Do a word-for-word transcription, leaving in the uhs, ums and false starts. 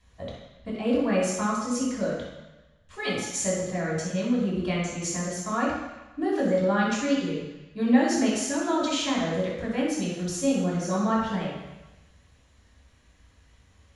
but ate away as fast as he could. "Prince," said the Fairy to him when he began to be satisfied, "move a little, I entreat you. Your nose makes so large a shadow that it prevents me from seeing what is on my plate."